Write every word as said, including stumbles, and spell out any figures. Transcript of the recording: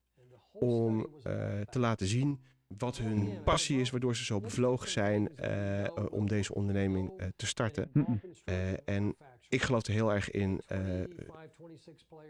om uh, te laten zien wat hun passie is, waardoor ze zo bevlogen zijn uh, om deze onderneming uh, te starten. Mm-hmm. Uh, en ik geloof er heel erg in. Uh,